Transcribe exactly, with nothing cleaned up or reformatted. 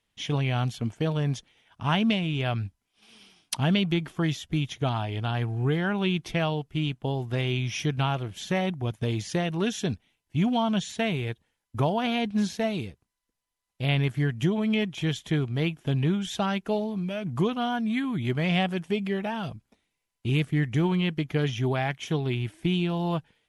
Actually, on some fill-ins. I'm a um, I'm a big free speech guy, and I rarely tell people they should not have said what they said. Listen, if you want to say it, go ahead and say it. And if you're doing it just to make the news cycle, good on you. You may have it figured out. If you're doing it because you actually feel